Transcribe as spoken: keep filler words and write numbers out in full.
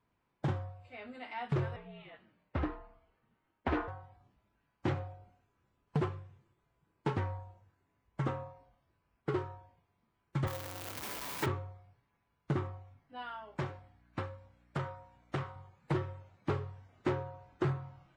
Okay, I'm going to add the other hand. Now,